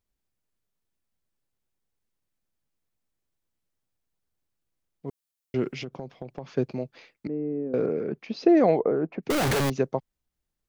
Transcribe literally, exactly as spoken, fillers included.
Je, je comprends parfaitement. Mais euh, tu sais, on- euh, tu peux organiser parfois.